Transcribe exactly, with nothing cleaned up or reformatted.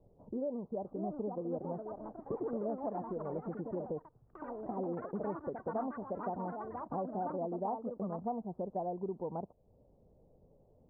y denunciar que nuestros gobiernos no están haciendo lo suficiente al respecto. Vamos a acercarnos a esa realidad, nos vamos a acercar al grupo Marx.